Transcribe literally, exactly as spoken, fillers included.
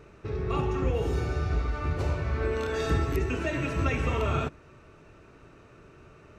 After all, it's the safest place on Earth.